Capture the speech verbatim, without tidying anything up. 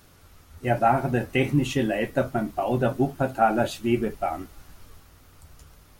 Er war der technische Leiter beim Bau der Wuppertaler Schwebebahn.